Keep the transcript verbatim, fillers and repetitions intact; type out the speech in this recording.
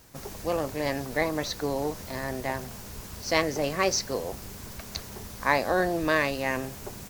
Willow Glen Grammar School and um, San Jose High School. I earned my um,